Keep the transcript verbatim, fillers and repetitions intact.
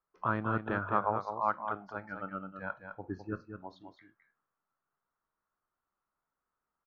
eine der herausragenden Sängerinnen der improvisierten Musik.